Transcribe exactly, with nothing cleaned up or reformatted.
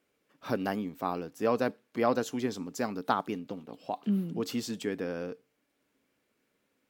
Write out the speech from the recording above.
很难引发了。只要再不要再出现什么这样的大变动的话，嗯，我其实觉得